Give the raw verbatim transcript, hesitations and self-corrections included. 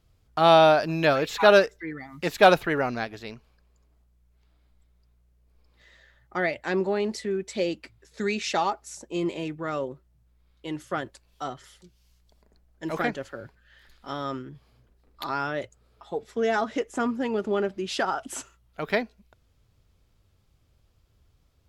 Uh, no, it's got a three rounds. It's got a three round magazine. All right, I'm going to take three shots in a row in front of in okay. front of her. Um, I hopefully I'll hit something with one of these shots. Okay.